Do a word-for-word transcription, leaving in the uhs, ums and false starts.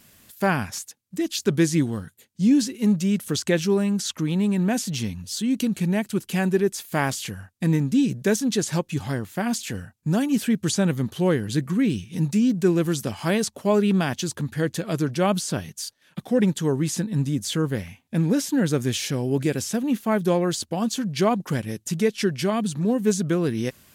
Fast. Ditch the busy work. Use Indeed for scheduling, screening, and messaging so you can connect with candidates faster. And Indeed doesn't just help you hire faster. ninety-three percent of employers agree Indeed delivers the highest quality matches compared to other job sites, according to a recent Indeed survey. And listeners of this show will get a seventy-five dollars sponsored job credit to get your jobs more visibility at